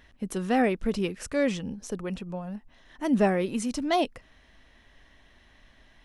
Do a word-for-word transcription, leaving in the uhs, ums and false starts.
"It's a very pretty excursion," said Winterbourne, "and very easy to make."